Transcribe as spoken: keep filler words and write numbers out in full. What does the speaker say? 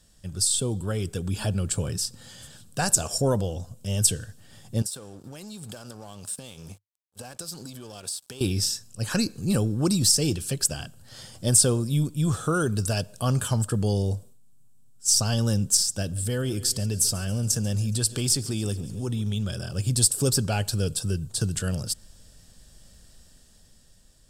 It was so great that we had no choice. That's a horrible answer. And so when you've done the wrong thing, that doesn't leave you a lot of space. Like, how do you, you know, what do you say to fix that? And so you, you heard that uncomfortable silence, that very extended silence. And then he just basically like, what do you mean by that? Like he just flips it back to the, to the, to the journalist.